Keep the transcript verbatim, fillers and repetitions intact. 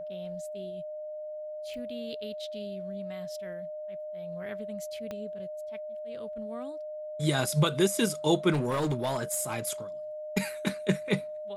games, the two D H D remaster type thing, where everything's two D, but it's technically open world. Yes, but this is open world while it's side-scrolling. What?